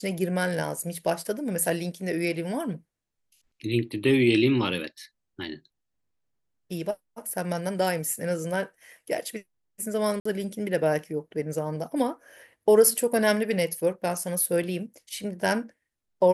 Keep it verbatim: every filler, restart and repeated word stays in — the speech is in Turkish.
içine girmen lazım. Hiç başladın mı? Mesela LinkedIn'de üyeliğin var mı? LinkedIn'de üyeliğim var, evet. Aynen. İyi bak, bak sen benden daha iyimsin. En azından gerçi bizim zamanımızda LinkedIn bile belki yoktu benim zamanımda ama orası çok önemli bir network. Ben sana söyleyeyim. Şimdiden